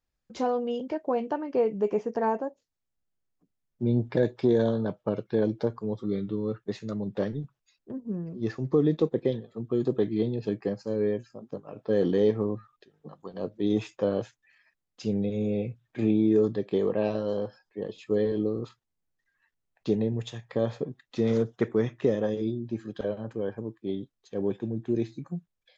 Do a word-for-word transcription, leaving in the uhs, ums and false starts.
escuchado Minca, cuéntame que, de qué se trata. Minca queda en la parte alta, como subiendo una especie de una montaña. Ujú. Y es un pueblito pequeño, es un pueblito pequeño, se alcanza a ver Santa Marta de lejos, tiene unas buenas vistas, tiene ríos de quebradas, riachuelos, tiene muchas casas, tiene- te puedes quedar ahí y disfrutar de la naturaleza porque se ha vuelto muy turístico.